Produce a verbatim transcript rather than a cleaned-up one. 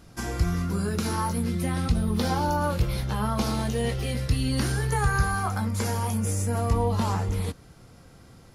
We're driving down the road. I wonder if you know I'm trying so hard.